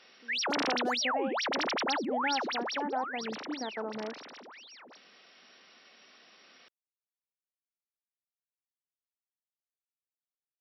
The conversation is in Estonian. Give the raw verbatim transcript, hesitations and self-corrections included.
Kambon lingerie, Kasni naasva Jan Arnenin Hiina-palomees.